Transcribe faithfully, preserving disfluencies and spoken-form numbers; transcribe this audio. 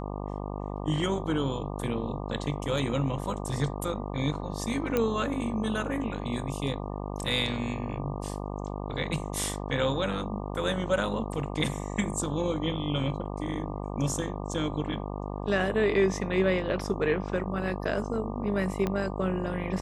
Y yo, pero, pero, ¿cachai que va a llevar más fuerte, cierto? Y me dijo, sí, pero ahí me la arreglo. Y yo dije, eh, ok, pero bueno, te doy mi paraguas porque supongo que es lo mejor que, no sé, se me ocurrió. Claro, y si no iba a llegar súper enfermo a la casa, y más encima con la universidad.